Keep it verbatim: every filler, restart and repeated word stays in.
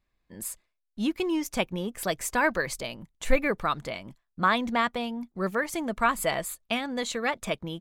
You can use techniques like starbursting, trigger prompting, mind mapping, reversing the process, and the charrette technique